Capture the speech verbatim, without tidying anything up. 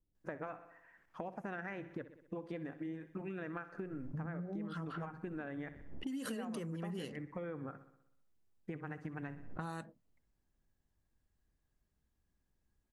แต่ก็เขาก็พัฒนาให้เก็บตัวเกมเนี่ยมีลูกเล่นอะไรมากขึ้นทำให้แบบเกมมันสนุกครับครับมากขึ้นอะไรเงี้ยพี่พี่เคที่เราแบบยเล่นเกมนี้ไหมพี่ไม่ต้องเสียเงินเพิ่มอะเกมอะไรเกมอะไรอ่า